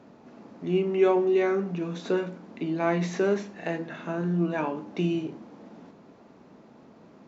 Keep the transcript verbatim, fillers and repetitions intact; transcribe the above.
Lim Yong Liang Joseph Elias and Han Lao DA